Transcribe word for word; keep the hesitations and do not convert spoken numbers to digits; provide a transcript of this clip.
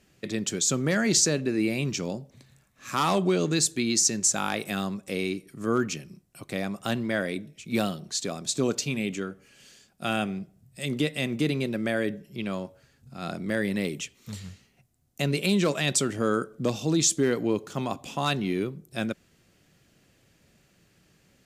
Get into it. So Mary said to the angel, how will this be since I am a virgin? Okay, I'm unmarried, young still. I'm still a teenager, um, and get and getting into married, you know, uh, marrying age. Mm-hmm. And the angel answered her, the Holy Spirit will come upon you, and the